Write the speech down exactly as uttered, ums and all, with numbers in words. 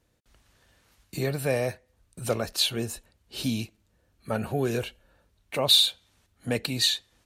I'r dde, ddyletswydd hi, mae'n hwyr, dros, megis,